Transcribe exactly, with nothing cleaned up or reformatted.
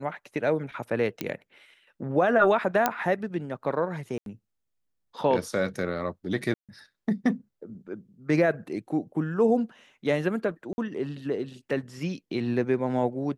انواع كتير قوي من الحفلات يعني، ولا واحده حابب اني اكررها تاني يا خالص. ساتر يا رب، ليه كده؟ ب- بجد ك- كلهم يعني زي ما انت بتقول ال- التلزيق اللي بيبقى موجود،